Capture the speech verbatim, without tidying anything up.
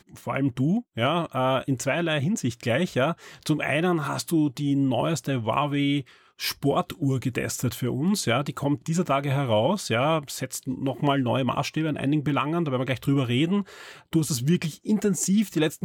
vor allem du, ja, äh, in zweierlei Hinsicht gleich, ja. Zum einen hast du die neueste Huawei Sportuhr getestet für uns, ja, die kommt dieser Tage heraus, ja, setzt nochmal neue Maßstäbe in einigen Belangen, da werden wir gleich drüber reden. Du hast es wirklich intensiv die letzten